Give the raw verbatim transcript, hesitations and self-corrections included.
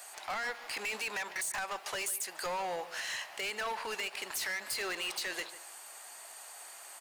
our community members have a place to go. They know who they can turn to in each of the